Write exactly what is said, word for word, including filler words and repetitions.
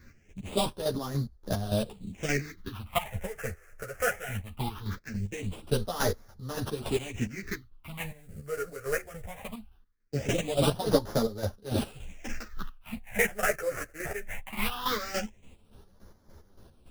soft deadline, uh, Friday, this is high focus for the first round of proposals and bids to buy Manchester United. You could come in with, with a late one possible? Yeah, yeah, yeah, there's a hot dog seller there. Yeah. Here's my contribution.